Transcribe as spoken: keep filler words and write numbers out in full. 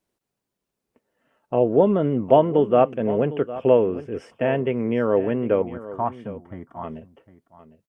A woman bundled up in winter clothes is standing near a window with caution tape on it.